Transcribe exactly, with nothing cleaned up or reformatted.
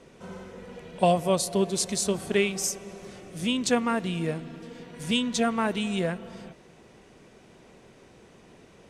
Ó vós todos que sofreis, vinde a Maria, vinde a Maria,